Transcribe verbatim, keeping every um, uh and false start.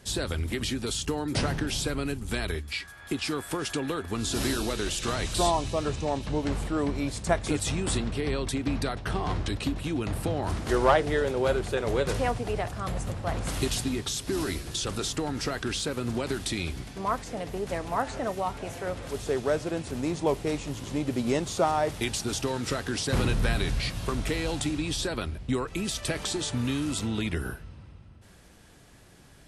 seven gives you the Storm Tracker seven Advantage. It's your first alert when severe weather strikes. Strong thunderstorms moving through East Texas. It's using K L T V dot com to keep you informed. You're right here in the Weather Center with us. K L T V dot com is the place. It's the experience of the Storm Tracker seven weather team. Mark's going to be there. Mark's going to walk you through. Would say residents in these locations just need to be inside. It's the Storm Tracker seven Advantage from K L T V seven, your East Texas news leader.